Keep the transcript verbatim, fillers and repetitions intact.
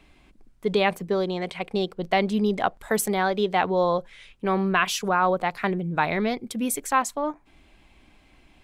the dance ability and the technique, but then do you need a personality that will, you know, mesh well with that kind of environment to be successful?